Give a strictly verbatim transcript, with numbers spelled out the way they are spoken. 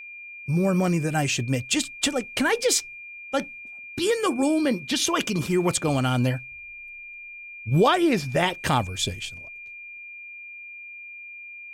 more money than I should admit. Just to like, can I just like be in the room and just so I can hear what's going on there? What is that conversation like?